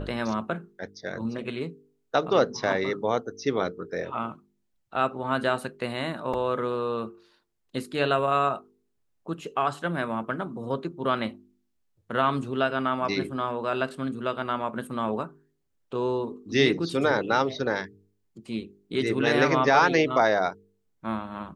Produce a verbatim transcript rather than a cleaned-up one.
जाते हैं वहाँ पर अच्छा घूमने अच्छा। के लिए। तब तो आप अच्छा वहाँ है, ये पर, बहुत अच्छी बात बताई आप। हाँ, आप वहाँ जा सकते हैं। और इसके अलावा कुछ आश्रम है वहाँ पर ना, बहुत ही पुराने। राम झूला का नाम जी आपने सुना होगा, लक्ष्मण झूला का नाम आपने सुना होगा। तो जी, ये कुछ सुना है, झूले नाम हैं। सुना है। जी, ये जी, मैं झूले हैं लेकिन वहाँ पर जा नहीं यहाँ। पाया। हाँ हाँ।